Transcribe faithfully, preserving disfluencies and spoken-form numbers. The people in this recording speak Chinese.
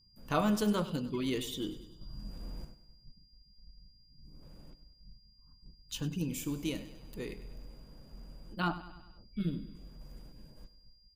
台湾真的很多夜市，诚品书店，对，那嗯。